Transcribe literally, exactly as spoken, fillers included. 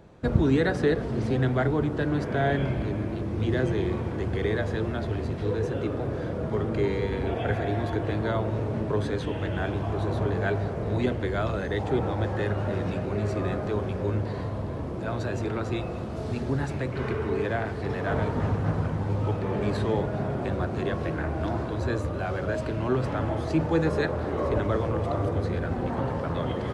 Que pudiera ser, sin embargo, ahorita no está en, en, en miras de, de querer hacer una solicitud de ese tipo, porque preferimos que tenga un, un proceso penal y un proceso legal muy apegado a derecho y no meter eh, ningún incidente o ningún, vamos a decirlo así, ningún aspecto que pudiera generar algún, algún compromiso en materia penal, ¿no? Entonces, la verdad es que no lo estamos, sí puede ser, sin embargo, no lo estamos considerando ni contemplando ahorita.